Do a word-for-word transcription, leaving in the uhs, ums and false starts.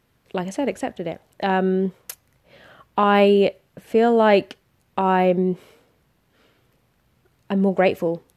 like I said, accepted it. Um, I feel like I'm I'm more grateful